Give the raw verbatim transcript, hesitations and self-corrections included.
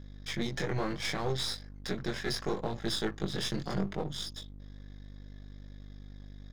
Shriterman Shaus took the fiscal officer position unopposed.